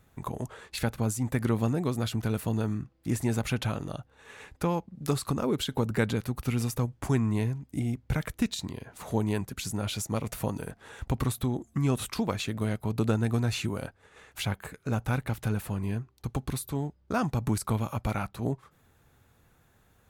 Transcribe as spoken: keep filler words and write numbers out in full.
światła zintegrowanego z naszym telefonem jest niezaprzeczalna. To doskonały przykład gadżetu, który został płynnie i praktycznie wchłonięty przez nasze smartfony. Po prostu nie odczuwa się go jako dodanego na siłę. Wszak latarka w telefonie to po prostu lampa błyskowa aparatu,